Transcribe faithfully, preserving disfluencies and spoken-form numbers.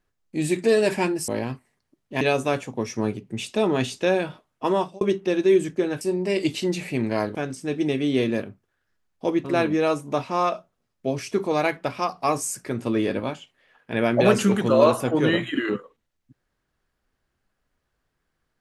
Yüzüklerin Efendisi o ya. Yani biraz daha çok hoşuma gitmişti ama işte ama Hobbitleri de Yüzüklerin Efendisi'nde ikinci film galiba. Efendisi'nde bir nevi yeğlerim. Hobbitler Hmm. biraz daha boşluk olarak daha az sıkıntılı yeri var. Hani ben Ama birazcık o çünkü daha konulara az konuya takıyorum. giriyor.